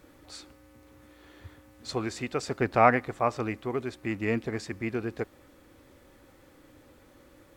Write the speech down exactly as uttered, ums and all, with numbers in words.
Solicito ao secretário que faça a leitura do expediente recebido de